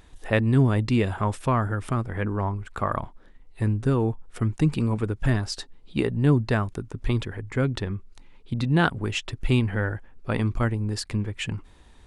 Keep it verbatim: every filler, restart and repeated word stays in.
had no idea how far her father had wronged Carl, and though, from thinking over the past, he had no doubt that the painter had drugged him, he did not wish to pain her by imparting this conviction.